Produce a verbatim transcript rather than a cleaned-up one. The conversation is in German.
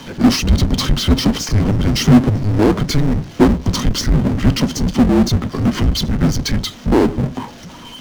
Er studierte Betriebswirtschaftslehre mit den Schwerpunkten Marketing und Betriebslehre und Wirtschaftsinformatik an der Philipps-Universität Marburg.